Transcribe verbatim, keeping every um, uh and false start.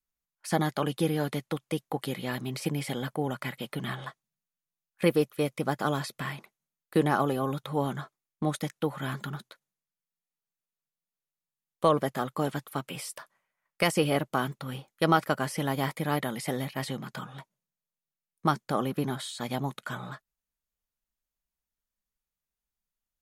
Sanat oli kirjoitettu tikkukirjaimin sinisellä kuulakärkikynällä. Rivit viettivät alaspäin. Kynä oli ollut huono, mustet tuhraantunut. Polvet alkoivat vapista. Käsi herpaantui ja matkakassi läjähti raidalliselle räsymatolle. Matto oli vinossa ja mutkalla.